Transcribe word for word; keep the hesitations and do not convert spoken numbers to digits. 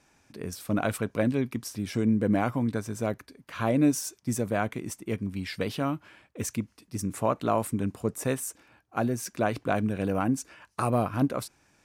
Von Alfred Brendel gibt es die schönen Bemerkungen, dass er sagt, keines dieser Werke ist irgendwie schwächer. Es gibt diesen fortlaufenden Prozess, alles gleichbleibende Relevanz, aber Hand aufs